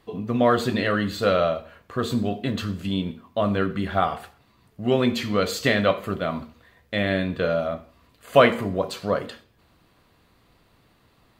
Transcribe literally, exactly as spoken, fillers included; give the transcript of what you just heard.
the Mars and Aries uh, person will intervene on their behalf, willing to uh, stand up for them and uh, fight for what's right.